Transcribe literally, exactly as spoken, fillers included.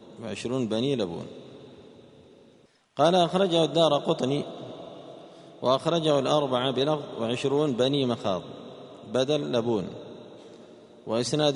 وعشرون بني لبون. قال أخرجه الدارقطني وأخرجه الأربعة بلفظ وعشرون بني مخاض بدل لبون، وإسناد